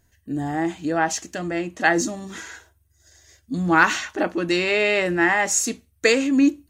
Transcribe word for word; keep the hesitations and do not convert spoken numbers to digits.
né? E eu acho que também traz um, um ar para poder, né, se permitir